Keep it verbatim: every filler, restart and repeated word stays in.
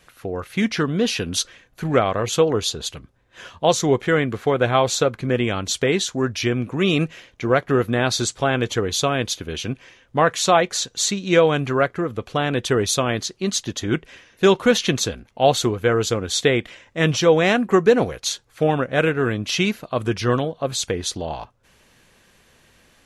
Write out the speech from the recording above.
for future missions throughout our solar system. Also appearing before the House Subcommittee on Space were Jim Green, Director of NASA's Planetary Science Division, Mark Sykes, C E O and Director of the Planetary Science Institute, Phil Christensen, also of Arizona State, and Joanne Grabinowitz, former Editor-in-Chief of the Journal of Space Law.